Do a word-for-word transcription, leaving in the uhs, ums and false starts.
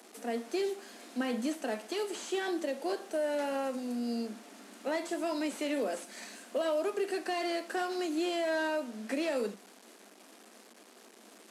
Atractiv, mai distractiv și am trecut uh, la ceva mai serios. La o rubrică care cam e greu